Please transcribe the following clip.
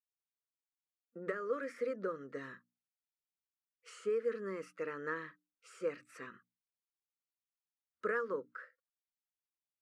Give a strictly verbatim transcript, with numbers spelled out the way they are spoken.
Долорес Редонда. Северная сторона сердца. Пролог.